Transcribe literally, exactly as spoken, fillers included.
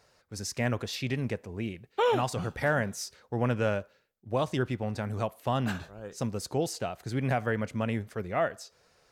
was a scandal because she didn't get the lead. And also her parents were one of the wealthier people in town who helped fund right. some of the school stuff because we didn't have very much money for the arts.